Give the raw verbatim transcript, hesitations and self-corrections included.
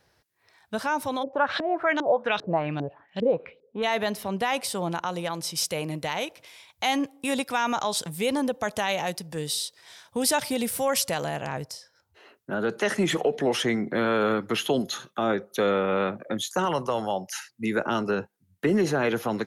We gaan van opdrachtgever naar opdrachtnemer. Rick, jij bent van Dijkzone Alliantie Steenendijk en jullie kwamen als winnende partij uit de bus. Hoe zag jullie voorstel eruit? Nou, de technische oplossing uh, bestond uit uh, een stalen damwand die we aan de binnenzijde van de